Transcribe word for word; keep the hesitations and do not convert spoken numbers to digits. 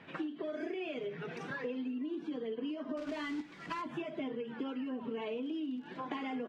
y correr el inicio del río Jordán hacia territorio israelí para los